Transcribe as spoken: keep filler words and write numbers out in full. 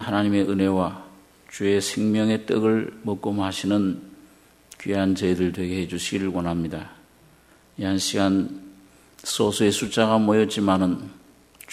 하나님의 은혜와 주의 생명의 떡을 먹고 마시는 귀한 저희들 되게 해주시기를 원합니다. 이 한 시간 소수의 숫자가 모였지만은